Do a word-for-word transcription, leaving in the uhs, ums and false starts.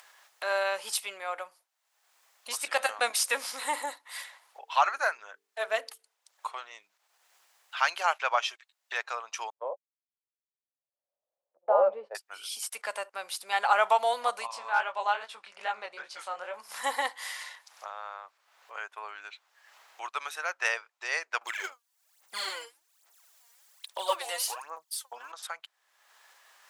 Ee, hiç bilmiyorum. Hiç Nasıl dikkat bilmiyorum? etmemiştim. Harbiden mi? Evet. Colin. Hangi harfle başlıyor plakaların çoğunluğu? Daha önce hiç, hiç dikkat etmemiştim. Yani arabam olmadığı Aa. için ve arabalarla çok ilgilenmediğim için sanırım. Aa, evet olabilir. Burada mesela D, D, W. Hmm. Olabilir. Onun, onun sanki